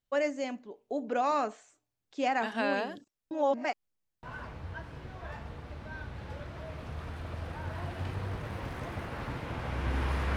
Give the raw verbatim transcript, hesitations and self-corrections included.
Por exemplo, o Bros, que era uhum. ruim, um O B.